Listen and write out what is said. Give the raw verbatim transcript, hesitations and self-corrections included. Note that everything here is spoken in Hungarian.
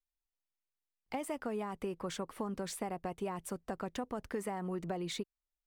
Ezek a játékosok fontos szerepet játszottak a csapat közelmúltbeli